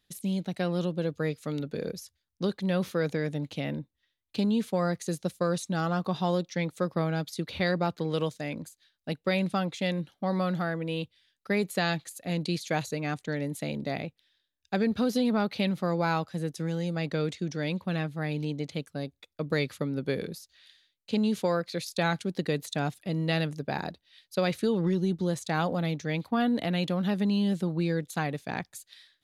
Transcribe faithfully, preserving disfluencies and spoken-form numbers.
Just need like a little bit of break from the booze. Look no further than Kin. Kin Euphorics is the first non-alcoholic drink for grown-ups who care about the little things, like brain function, hormone harmony, great sex, and de-stressing after an insane day. I've been posting about Kin for a while because it's really my go-to drink whenever I need to take like a break from the booze. Kin Euphorics are stacked with the good stuff and none of the bad. So I feel really blissed out when I drink one and I don't have any of the weird side effects.